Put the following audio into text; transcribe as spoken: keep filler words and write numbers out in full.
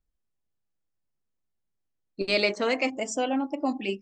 Y el hecho de que estés solo no te complica.